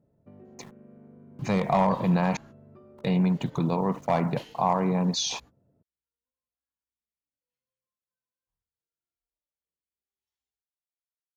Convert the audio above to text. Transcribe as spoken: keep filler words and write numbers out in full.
They are a national aiming to glorify the Aryanis.